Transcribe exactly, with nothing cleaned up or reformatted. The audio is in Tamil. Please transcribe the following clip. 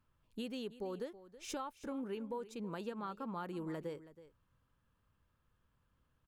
இது இப்போது ஷாப்ட்ருங் ரிம்போச்சின் மையமாக மாறியுள்ளது.